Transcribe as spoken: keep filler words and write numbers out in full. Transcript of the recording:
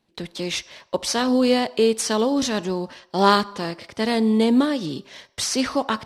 totiž obsahuje i celou řadu látek, které nemají psychoaktivní